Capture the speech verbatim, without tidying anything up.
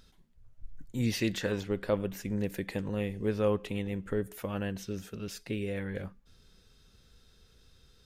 Usage has recovered significantly, resulting in improved finances for the ski area.